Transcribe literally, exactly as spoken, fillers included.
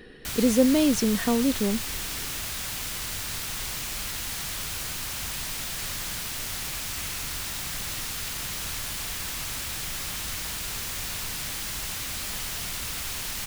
It is amazing how little